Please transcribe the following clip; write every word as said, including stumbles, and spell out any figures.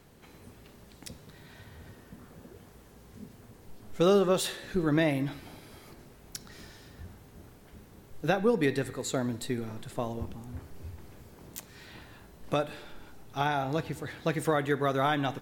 For those of us who remain, that will be a difficult sermon to uh, to follow up on. But uh, lucky for lucky for our dear brother, I'm not the